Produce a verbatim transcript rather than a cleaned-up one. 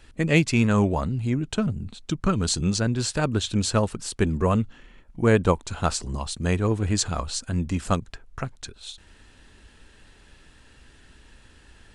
In eighteen oh one he returned to Pirmesens and established himself at Spinbronn, where Doctor Hasselnost made over his house and defunct practice.